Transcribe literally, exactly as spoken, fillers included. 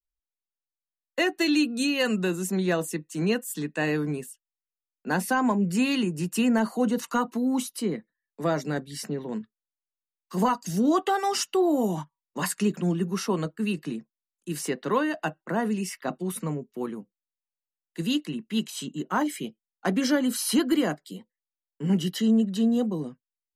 «Это легенда!» — засмеялся птенец, слетая вниз. «На самом деле детей находят в капусте», — важно объяснил он. «Квак, вот оно что!» — воскликнул лягушонок Квикли, и все трое отправились к капустному полю. Квикли, Пикси и Альфи обижали все грядки, но детей нигде не было.